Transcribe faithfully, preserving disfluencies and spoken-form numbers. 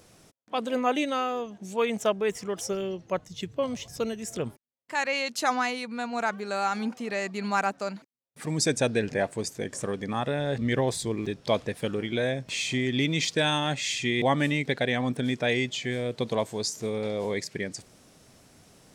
Adrenalina, voința băieților să participăm și să ne distrăm. Care e cea mai memorabilă amintire din maraton? Frumusețea deltei a fost extraordinară, mirosul de toate felurile și liniștea și oamenii pe care i-am întâlnit aici, totul a fost o experiență.